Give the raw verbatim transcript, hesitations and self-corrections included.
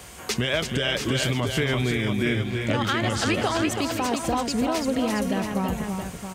Man, F that, listen to my family, and then everything. No, honestly, we can only speak for ourselves. We don't really have that problem.